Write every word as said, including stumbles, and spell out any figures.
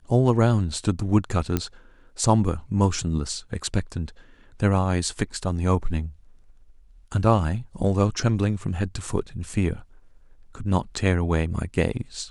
All around stood the woodcutters, sombre, motionless, expectant, their eyes fixed on the opening. And I, although trembling from head to foot in fear, could not tear away my gaze.